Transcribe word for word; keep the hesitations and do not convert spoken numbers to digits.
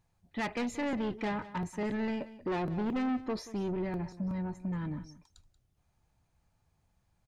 Raquel se dedica a hacerle la vida imposible a las nuevas nanas.